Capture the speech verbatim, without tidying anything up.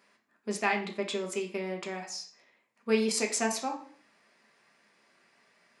was that individual's ego address. Were you successful?